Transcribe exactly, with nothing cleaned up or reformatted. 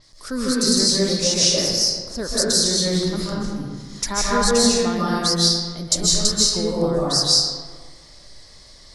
Crews deserted their ships, clerks deserted company, trappers turned miners, and took to the gold bars.